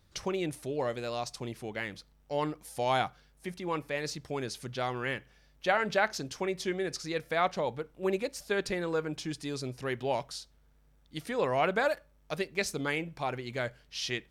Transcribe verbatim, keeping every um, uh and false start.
twenty and four over their last twenty-four games. On fire. fifty-one fantasy pointers for Ja Morant. Jaren Jackson, twenty-two minutes because he had foul trouble. But when he gets thirteen, eleven, two steals and three blocks, you feel all right about it? I think, guess the main part of it, you go, shit,